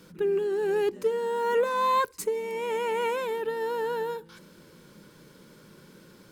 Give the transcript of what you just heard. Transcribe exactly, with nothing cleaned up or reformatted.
bleu de la terre.